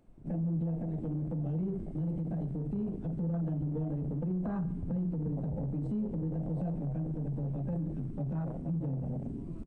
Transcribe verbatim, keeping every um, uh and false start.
akan menggelakan ekonomi kembali. Mari kita ikuti aturan dan himbauan dari pemerintah, baik pemerintah provinsi, pemerintah pusat, bahkan pemerintah kabupaten kota di Jawa Barat.